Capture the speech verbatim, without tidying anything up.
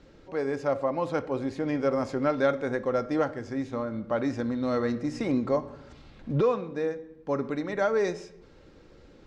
De esa famosa exposición internacional de artes decorativas que se hizo en París en mil novecientos veinticinco, donde por primera vez